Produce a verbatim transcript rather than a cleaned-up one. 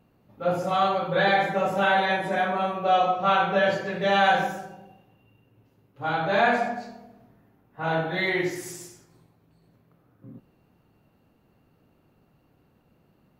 The song breaks the silence among the farthest days. Farthest heartbeats.